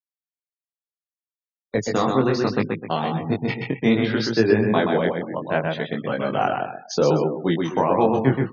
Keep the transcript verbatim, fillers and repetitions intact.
It's, it's not, not really something, something I'm interested in. My wife wants to have chicken, but I know that. So we, we probably